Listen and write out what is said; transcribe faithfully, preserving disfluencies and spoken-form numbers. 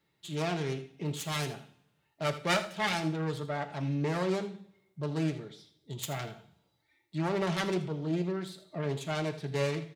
Christianity in China. At that time, there was about a million believers in China. Do you want to know how many believers are in China today?